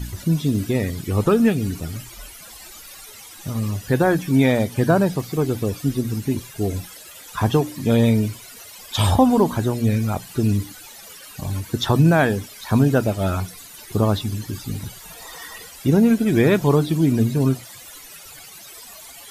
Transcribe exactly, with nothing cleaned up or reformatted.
숨진 게 여덟 명입니다. 어, 배달 중에 계단에서 쓰러져서 숨진 분도 있고, 가족여행, 처음으로 가족여행을 앞둔 어, 그 전날 잠을 자다가 돌아가신 분도 있습니다. 이런 일들이 왜 벌어지고 있는지 오늘